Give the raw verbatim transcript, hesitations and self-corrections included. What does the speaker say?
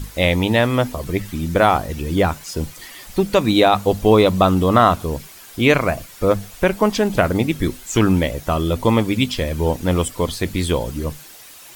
Eminem, Fabri Fibra e J-Ax. Tuttavia ho poi abbandonato il rap per concentrarmi di più sul metal, come vi dicevo nello scorso episodio.